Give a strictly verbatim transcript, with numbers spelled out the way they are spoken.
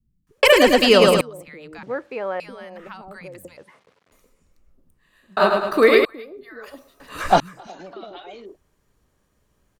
Get in the field. We're feeling, feeling how great this is. Uh, Queen?